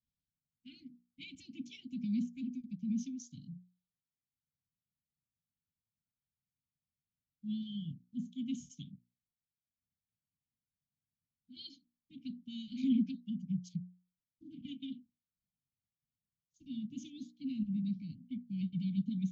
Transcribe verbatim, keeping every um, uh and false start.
え、え、じゃあテキーラとかメスカルとか試しました？うん、お好きでした？あ、よかった、よかったとか言っちゃう。そう、私も好きなんで、なんか結構いろいろ試